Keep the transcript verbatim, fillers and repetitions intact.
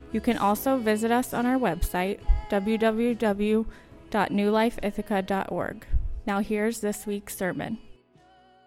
You can also visit us on our website, w w w dot new life ithaca dot org. Now here's this week's sermon.